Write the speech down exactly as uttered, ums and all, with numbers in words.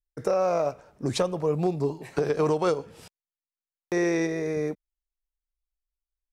está luchando por el mundo eh, europeo. Eh,